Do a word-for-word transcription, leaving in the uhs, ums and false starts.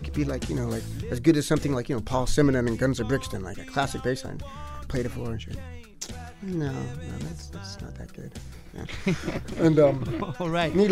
could be like, you know, like as good as something like, you know, Paul Simonon and Guns of Brixton, like a classic bass line. Played it for and shit. No, no, that's, that's not that good. Yeah. And um, all right.